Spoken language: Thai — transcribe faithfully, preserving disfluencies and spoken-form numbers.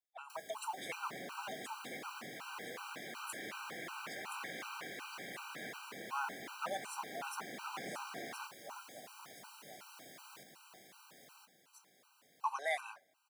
วันแรก